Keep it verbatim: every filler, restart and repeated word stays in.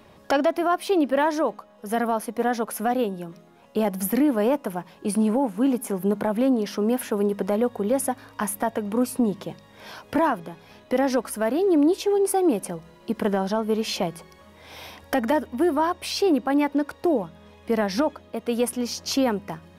Тогда ты вообще не пирожок, взорвался пирожок с вареньем. И от взрыва этого из него вылетел в направлении шумевшего неподалеку леса остаток брусники. Правда, пирожок с вареньем ничего не заметил и продолжал верещать. Тогда вы вообще непонятно кто. Пирожок – это если с чем-то.